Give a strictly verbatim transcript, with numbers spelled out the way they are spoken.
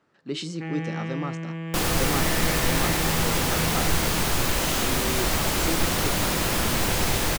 Le și zic, uite, avem asta, avem asta, avem asta, avem asta.